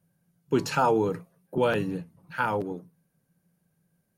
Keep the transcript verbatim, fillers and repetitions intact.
Bwytäwr, gweu, hawl.